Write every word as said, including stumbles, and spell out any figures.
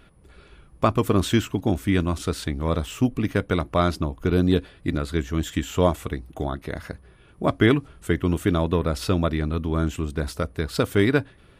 Papa Francisco confia a Nossa Senhora a súplica pela paz na Ucrânia e nas regiões que sofrem com a guerra. O apelo, feito no final da oração mariana do Ângelus desta terça-feira,